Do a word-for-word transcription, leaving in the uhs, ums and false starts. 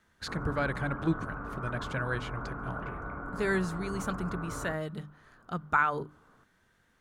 can provide a kind of blueprint for the next generation of technology. There is really something to be said about